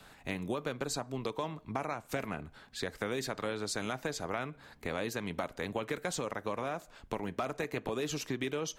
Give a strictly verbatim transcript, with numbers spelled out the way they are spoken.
en webempresa.com barra Fernan. Si accedéis a través de ese enlace sabrán que vais de mi parte. En cualquier caso, recordad por mi parte que podéis suscribiros